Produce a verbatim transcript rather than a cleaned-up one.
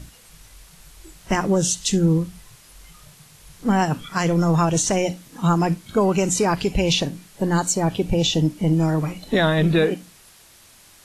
that was to, uh, I don't know how to say it, um, I'd go against the occupation, the Nazi occupation in Norway. Yeah, and uh,